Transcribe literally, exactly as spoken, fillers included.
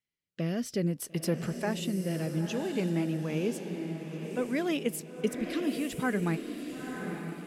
best, and it's it's a profession that I've enjoyed in many ways, but really it's it's become a huge part of my